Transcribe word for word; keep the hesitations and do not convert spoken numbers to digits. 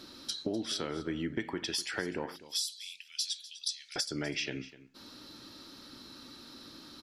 Also, the ubiquitous trade-off of speed versus quality of estimation.